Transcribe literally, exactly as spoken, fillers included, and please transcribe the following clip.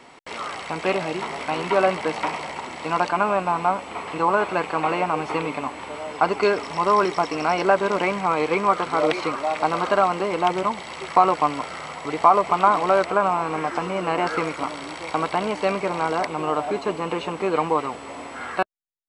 என் பேர் ஹரி, நான் இந்தியாவிலேருந்து பேசுகிறேன். என்னோட கனவு என்னன்னா, இந்த உலகத்தில் இருக்க மழையை நம்ம சேமிக்கணும். அதுக்கு முதல் வழி பார்த்தீங்கன்னா, எல்லா பேரும் ரெயின் ரெயின் வாட்டர் ஹார்வெஸ்டிங் அந்த மெத்தடை வந்து எல்லா பேரும் ஃபாலோ பண்ணணும். இப்படி ஃபாலோ பண்ணால் உலகத்தில் நம்ம நம்ம தண்ணியை நிறையா சேமிக்கலாம். நம்ம தண்ணியை சேமிக்கிறதுனால நம்மளோட ஃப்யூச்சர் ஜென்ரேஷனுக்கு இது ரொம்ப உதவும்.